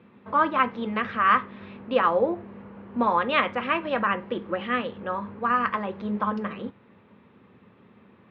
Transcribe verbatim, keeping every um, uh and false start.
ก็ยากินนะคะเดี๋ยวหมอเนี่ยจะให้พยาบาลติดไว้ให้เนาะว่าอะไรกินตอนไหน